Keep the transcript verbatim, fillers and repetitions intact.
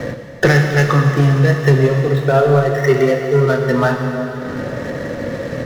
Tras la contienda se vio forzado a exiliarse durante más de un año.